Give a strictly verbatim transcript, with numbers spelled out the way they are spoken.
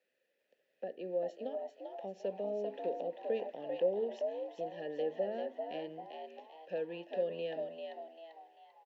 but it was not possible to operate on those in her liver and peritoneum.